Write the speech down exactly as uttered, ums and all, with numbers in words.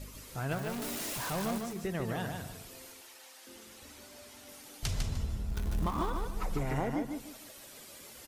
I don't know. How long has he been around? Mom? Dad?